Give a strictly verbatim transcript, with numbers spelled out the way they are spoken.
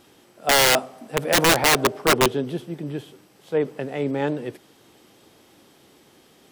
uh, have ever had the privilege, and just you can just say an amen if